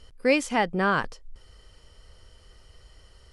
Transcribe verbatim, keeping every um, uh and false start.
Grace had not.